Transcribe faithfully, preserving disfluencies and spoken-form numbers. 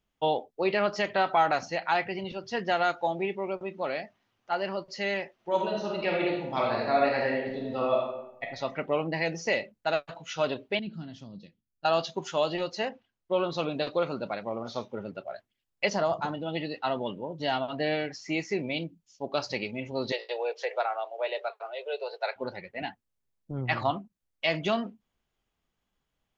তো ওইটা হচ্ছে একটা পার্ট আছে। আরেকটা জিনিস হচ্ছে যারা কম্পিউটার প্রোগ্রামিং করে তাদের হচ্ছে প্রবলেম সলভিং ক্যাপাবিলিটি খুব ভালো থাকে। তারা দেখা যায় যে তুমি ধরো একটা সফটওয়্যার প্রবলেম দেখা দিচ্ছে, তারা খুব সহজে প্যানিক হয় না সহজে। তারা হচ্ছে খুব সহজে হচ্ছে প্রবলেম সলভিংটা করে ফেলতে পারে, প্রবলেমটা সলভ করে ফেলতে পারে। এছাড়াও আমি তোমাকে যদি আরো বলবো যে আমাদের সিএসসি মেইন ফোকাসটা কি, মেইন ফোকাস যে ওয়েবসাইট বানানো, মোবাইল অ্যাপ বানানো, এগুলো তো হচ্ছে তারা করে থাকে, তাই না? হুম হুম। এখন একজন